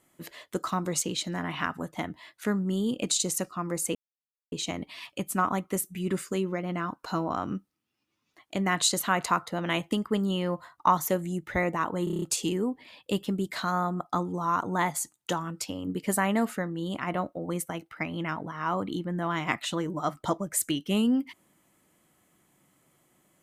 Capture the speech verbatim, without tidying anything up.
the conversation that I have with him. For me, it's just a conversation. It's not like this beautifully written out poem. And that's just how I talk to him. And I think when you also view prayer that way too, it can become a lot less daunting, because I know for me, I don't always like praying out loud, even though I actually love public speaking.